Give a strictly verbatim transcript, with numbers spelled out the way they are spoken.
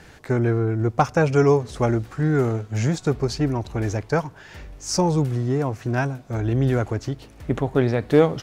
que le, le partage de l'eau soit le plus euh, juste possible entre les acteurs, sans oublier au final euh, les milieux aquatiques. Et pour que les acteurs